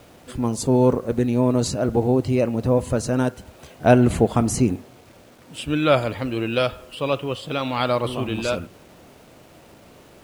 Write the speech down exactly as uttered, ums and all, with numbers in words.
منصور بن يونس البهوتي المتوفى سنة ألف وخمسين. بسم الله، الحمد لله، والصلاة والسلام على رسول الله.